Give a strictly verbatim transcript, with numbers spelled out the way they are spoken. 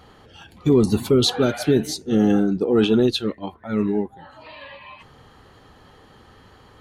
He was the first blacksmith and the originator of ironworking.